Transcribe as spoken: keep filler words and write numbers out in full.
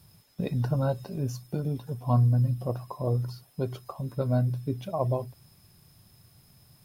The Internet is built upon many protocols which complement each other.